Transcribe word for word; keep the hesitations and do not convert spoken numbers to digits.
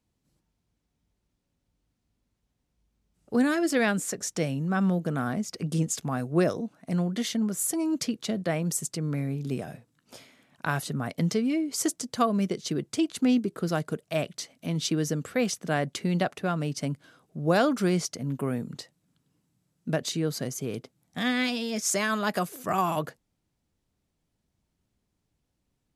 When I was around sixteen, Mum organised, against my will, an audition with singing teacher Dame Sister Mary Leo. After my interview, Sister told me that she would teach me because I could act, and she was impressed that I had turned up to our meeting well-dressed and groomed. But she also said, "Ah, you sound like a frog."